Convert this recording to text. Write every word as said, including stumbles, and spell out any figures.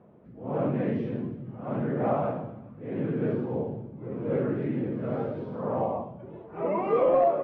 one nation, under God, indivisible, with liberty and justice for all.